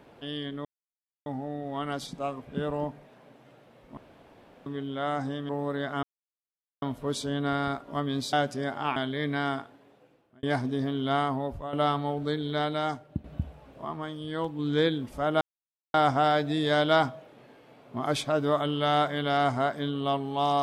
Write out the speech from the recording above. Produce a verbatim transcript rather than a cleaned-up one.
نستعينه ونستغفره بالله من شرور أنفسنا ومن سيئات أعمالنا من يهده الله فلا مضل له ومن يضلل فلا هادي له وأشهد أن لا إله إلا الله